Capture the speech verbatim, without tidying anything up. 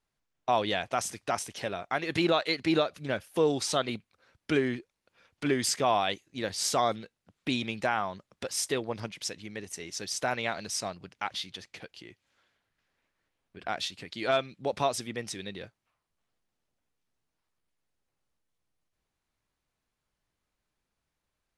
Oh yeah, that's the that's the killer. And it'd be like it'd be like, you know, full sunny blue blue sky, you know, sun beaming down, but still one hundred percent humidity. So standing out in the sun would actually just cook you. Would actually cook you. Um, what parts have you been to in India?